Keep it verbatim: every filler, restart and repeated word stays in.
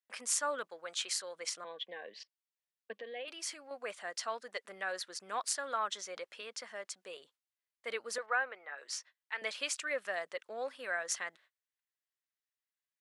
inconsolable when she saw this large nose. But the ladies who were with her told her that the nose was not so large as it appeared to her to be, that it was a Roman nose, and that history averred that all heroes had